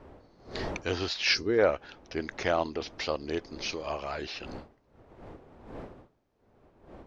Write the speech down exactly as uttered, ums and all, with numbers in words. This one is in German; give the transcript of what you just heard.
Es ist schwer, den Kern des Planeten zu erreichen.